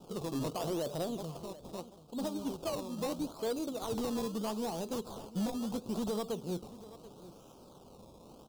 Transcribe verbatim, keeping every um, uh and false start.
बता हुआ था बहुत ही सॉलिड आइडिया मेरे दिमाग में आया कि मैं मुझे किसी जगह पे भेज